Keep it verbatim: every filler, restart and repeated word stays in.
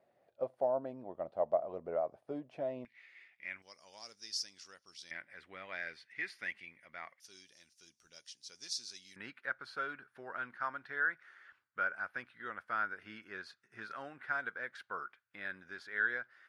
of farming. We're going to talk about a little bit about the food chain and what a lot of these things represent, as well as his thinking about food and food production. So this is a unique episode for Uncommentary, but I think you're going to find that he is his own kind of expert in this area,